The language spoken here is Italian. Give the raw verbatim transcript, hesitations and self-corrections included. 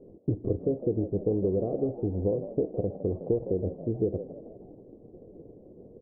Il processo di secondo grado si svolse presso la Corte d'Assise d'Appello.